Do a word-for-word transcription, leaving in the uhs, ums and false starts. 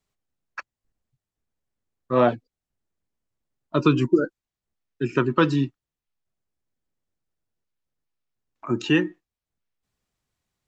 Ouais. Attends, du coup, elle t'avait pas dit. Ok.